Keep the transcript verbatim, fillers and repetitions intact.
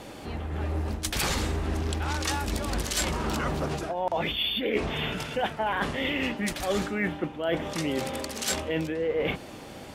Oh shit! His uncle is the blacksmith, and uh,